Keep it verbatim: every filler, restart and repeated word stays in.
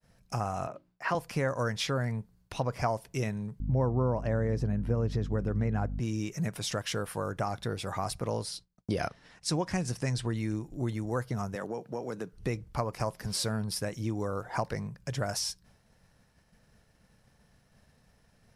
uh, healthcare or ensuring public health in more rural areas and in villages where there may not be an infrastructure for doctors or hospitals. Yeah. So what kinds of things were you were you working on there? What what were the big public health concerns that you were helping address?